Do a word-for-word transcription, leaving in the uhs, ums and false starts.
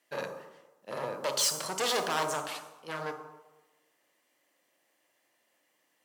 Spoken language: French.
euh, euh, bah, qui sont protégés, par exemple. Et on ne